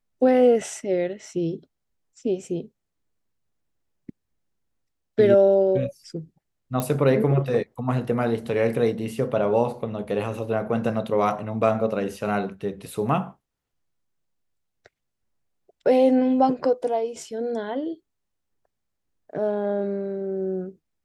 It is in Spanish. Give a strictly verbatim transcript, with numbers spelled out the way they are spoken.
Puede ser, sí, sí, sí, Y pero pues, su- no sé por ahí cómo te, cómo es el tema del historial crediticio para vos cuando querés hacerte una cuenta en otro ba- en un banco tradicional. ¿Te, te suma? en un banco tradicional,